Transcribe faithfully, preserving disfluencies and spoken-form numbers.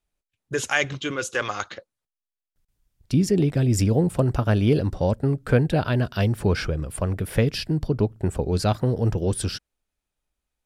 des Eigentümers der Marke. Diese Legalisierung von Parallelimporten könnte eine Einfuhrschwemme von gefälschten Produkten verursachen und russische